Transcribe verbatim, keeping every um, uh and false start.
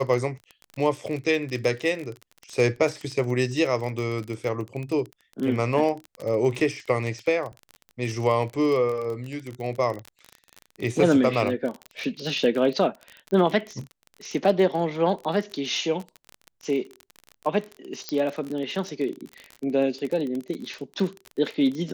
par exemple, moi, front-end et back-end, je savais pas ce que ça voulait dire avant de, de faire le Pronto. Et Mm. maintenant, euh, ok, je suis pas un expert, mais je vois un peu euh, mieux de quoi on parle. Et ça, Ouais, non, c'est mais pas je suis mal. d'accord. Je suis, ça, je suis d'accord avec toi. Non, mais en fait, c'est pas dérangeant. En fait, ce qui est chiant, c'est. En fait, ce qui est à la fois bien et chiant, c'est que donc, dans notre école, les I M T, ils font tout. C'est-à-dire qu'ils disent